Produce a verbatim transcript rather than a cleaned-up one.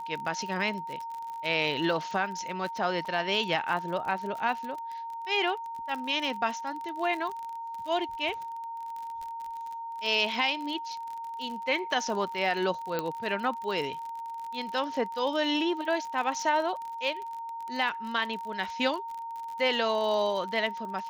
que básicamente eh, los fans hemos estado detrás de ella, hazlo, hazlo, hazlo, pero también es bastante bueno porque eh, Haymitch intenta sabotear los juegos, pero no puede. Y entonces todo el libro está basado en la manipulación de, lo, de la información